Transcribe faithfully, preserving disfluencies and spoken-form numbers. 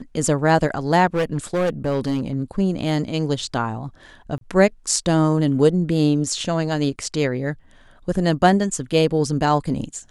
is a rather elaborate and florid building in Queen Anne English style, of brick, stone, and wooden beams showing on the exterior, with an abundance of gables and balconies.